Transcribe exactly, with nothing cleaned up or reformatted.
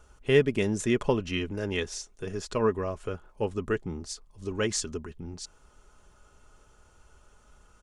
Here begins the apology of Nennius, the historiographer of the Britons, of the race of the Britons.